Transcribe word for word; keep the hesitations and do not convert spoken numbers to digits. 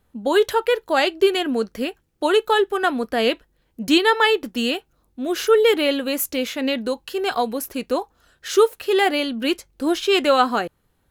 বৈঠকের কয়েকদিনের মধ্যে পরিকল্পনা মোতায়েব ডিনামাইট দিয়ে মুশুল্লি রেলওয়ে স্টেশনের দক্ষিণে অবস্থিত শুভখিলা রেলব্রিজ ধসিয়ে দেওয়া হয়।